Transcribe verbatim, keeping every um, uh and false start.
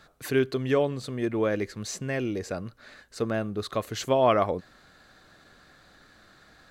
Förutom Jon som ju då är liksom snällisen som ändå ska försvara honom.